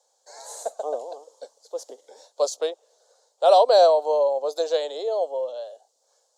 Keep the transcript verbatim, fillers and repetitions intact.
Ah non, hein? C'est pas si pire. Pas si pire. Non, non, mais on va, on va se déjeuner, on va... Euh...